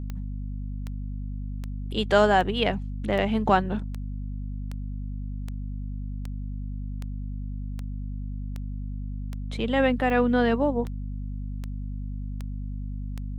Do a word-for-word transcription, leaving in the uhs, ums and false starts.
Y todavía, de vez en cuando. Sí le ven cara a uno de bobo.